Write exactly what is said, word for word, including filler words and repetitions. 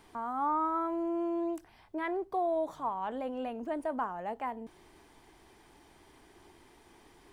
อ๋องั้นกูขอเล็งๆเพื่อนเจ้าบ่าวแล้วกัน